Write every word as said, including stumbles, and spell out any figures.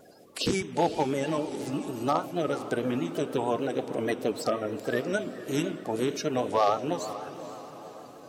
ki bo pomenil znatno razbremenitev tovornega prometa v samem Trebnjem in povečano varnost